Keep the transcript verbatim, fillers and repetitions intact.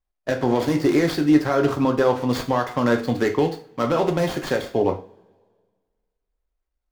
Apple was niet de eerste die het huidige model van de smartphone heeft ontwikkeld, maar wel de meest succesvolle.